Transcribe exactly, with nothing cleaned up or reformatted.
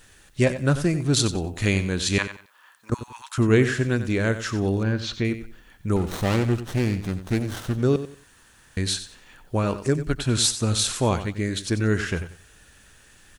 Yet nothing visible came as yet, no alteration in the actual landscape, no sign of change in things familiar, while impetus thus fought against inertia.